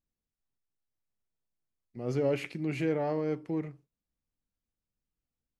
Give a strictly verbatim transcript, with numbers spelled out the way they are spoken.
Mas eu acho que no geral é por.